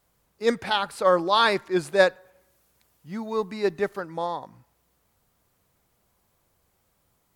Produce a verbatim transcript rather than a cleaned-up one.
impacts our life is that you will be a different mom.